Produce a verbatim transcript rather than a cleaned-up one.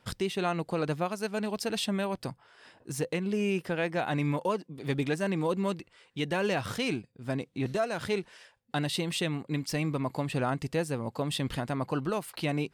חטי שלנו כל הדבר הזה, ואני רוצה לשמר אותו. זה אין לי כרגע, אני מאוד, ובגלל זה אני מאוד מאוד ידע להכיל, ואני יודע להכיל אנשים שהם נמצאים במקום של האנטיתזה, במקום שמבחינתם הכל בלוף, כי אני